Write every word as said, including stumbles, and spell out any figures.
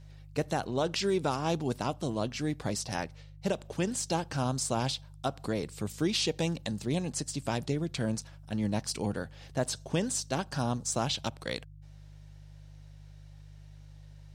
Get that luxury vibe without the luxury price tag. Hit up quince.com slash upgrade for free shipping and three sixty-five day returns on your next order. That's quince.com slash upgrade.